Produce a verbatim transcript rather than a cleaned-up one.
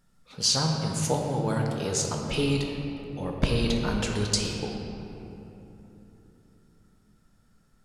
Some informal work is unpaid or paid under the table.